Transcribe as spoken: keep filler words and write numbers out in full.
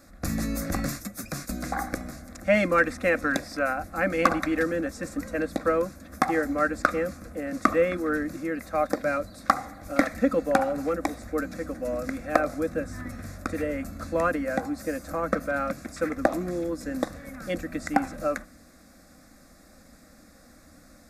Hey Martis Campers, uh, I'm Andy Biederman, Assistant Tennis Pro here at Martis Camp, and today we're here to talk about uh, pickleball, the wonderful sport of pickleball. And we have with us today Claudia, who's going to talk about some of the rules and intricacies of